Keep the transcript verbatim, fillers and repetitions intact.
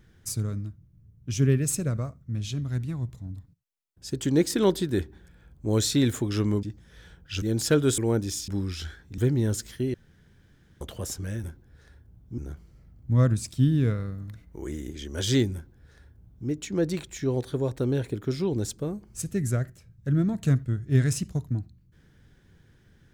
Solon. Je l'ai laissé là-bas, mais j'aimerais bien reprendre. C'est une excellente idée. Moi aussi, il faut que je me... Il y a une salle de loin d'ici. Bouge. Il va m'y inscrire en trois semaines. Moi, le ski... Euh... Oui, j'imagine. Mais tu m'as dit que tu rentrais voir ta mère quelques jours, n'est-ce pas ? C'est exact. Elle me manque un peu, et réciproquement.